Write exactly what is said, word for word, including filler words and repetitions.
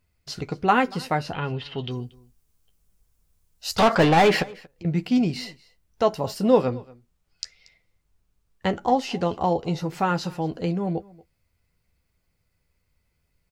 menselijke plaatjes waar ze aan moest voldoen. Strakke lijven in bikinis, dat was de norm. En als je dan al in zo'n fase van enorme